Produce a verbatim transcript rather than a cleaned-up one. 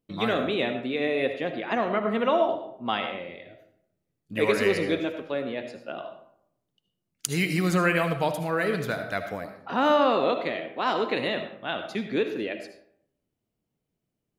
You know me, I'm the A A F junkie. I don't remember him at all, my A A F. Your I guess he wasn't A A F. Good enough to play in the X F L. He he was already on the Baltimore Ravens at that point. Oh, okay. Wow, look at him. Wow, too good for the X F L.